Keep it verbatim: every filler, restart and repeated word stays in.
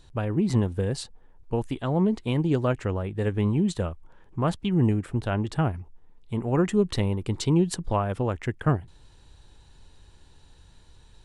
By reason of this, both the element and the electrolyte that have been used up must be renewed from time to time in order to obtain a continued supply of electric current.